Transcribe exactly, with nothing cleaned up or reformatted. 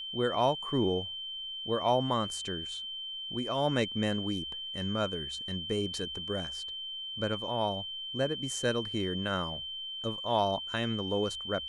We're all cruel. We're all monsters. We all make men weep, and mothers, and babes at the breast. But of all, let it be settled here now, of all I am the lowest reptile.